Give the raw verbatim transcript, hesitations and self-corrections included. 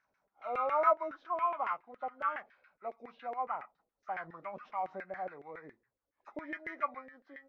เออมึงชอบอ่ะกูจำได้แล้วกูเชื่อว่าแบบแฟนมึงต้องชอบแน่ๆเลยเว้ยกูยินดีกับมึงจริง